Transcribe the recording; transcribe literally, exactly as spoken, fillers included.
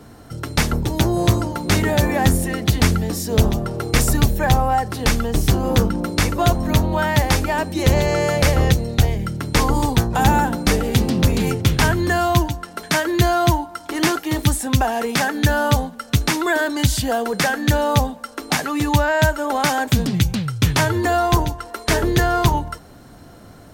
Somebody I know, I miss you, what I know. I know you were the one for me. I know, I know.